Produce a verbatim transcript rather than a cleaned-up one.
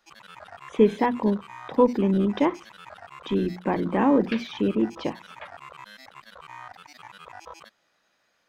Se sako tro pleniĝas, ĝi baldaŭ disŝiriĝas.